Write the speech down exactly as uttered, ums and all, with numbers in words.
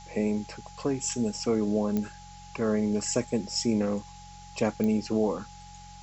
campaign took place in the Soi One during the Second Sino-Japanese War.